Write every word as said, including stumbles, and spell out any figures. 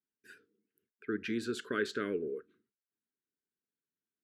through Jesus Christ our Lord.